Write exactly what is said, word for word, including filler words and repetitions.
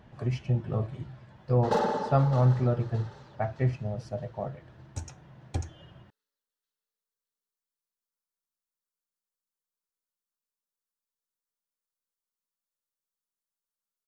Christian clergy, though some non-clerical practitioners are recorded.